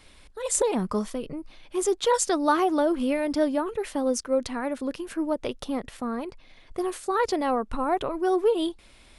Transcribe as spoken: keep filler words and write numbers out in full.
I say, Uncle Phaeton, is it just to lie low here until yonder fellows grow tired of looking for what they can't find, then a flight on our part, or will we?